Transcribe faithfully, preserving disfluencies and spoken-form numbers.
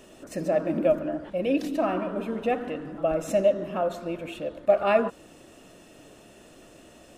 since I've been governor. And each time it was rejected by Senate and House leadership. But I